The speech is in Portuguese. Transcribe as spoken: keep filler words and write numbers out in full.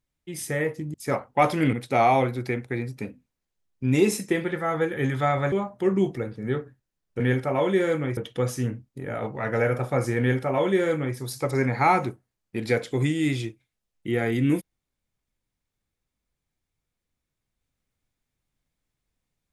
e sete, de, sei lá, quatro minutos da aula e do tempo que a gente tem. Nesse tempo ele vai, avali- ele vai avaliar por dupla, entendeu? Então ele tá lá olhando, aí, tipo assim, e a, a galera tá fazendo e ele tá lá olhando, aí se você tá fazendo errado, ele já te corrige, e aí no